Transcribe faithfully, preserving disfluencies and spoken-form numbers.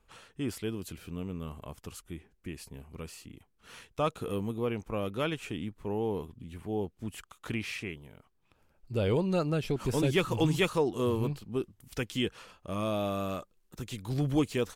и исследователь феномена авторской песни в России. Так, мы говорим про Галича и про его путь к крещению. Да, и он на- начал писать... Он ехал, он ехал mm-hmm. э, вот, в такие, э, такие глубокие